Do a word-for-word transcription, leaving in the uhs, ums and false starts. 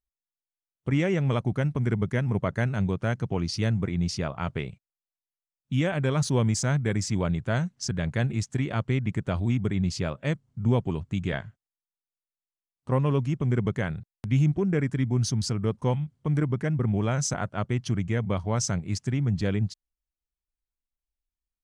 Pria yang melakukan penggerebekan merupakan anggota kepolisian berinisial A P. Ia adalah suami sah dari si wanita, sedangkan istri A P diketahui berinisial F, dua puluh tiga. Kronologi penggerebekan dihimpun dari tribun sumsel titik com. Penggerebekan bermula saat A P curiga bahwa sang istri menjalin